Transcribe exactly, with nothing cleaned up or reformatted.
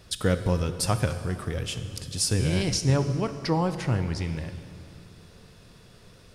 It's grabbed by the Tucker recreation. Did you see that? Yes. Now, what drivetrain was in that?